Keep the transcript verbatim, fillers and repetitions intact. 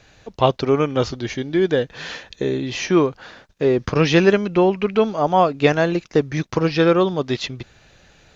Patronun nasıl düşündüğü de e, şu e, projelerimi doldurdum ama genellikle büyük projeler olmadığı için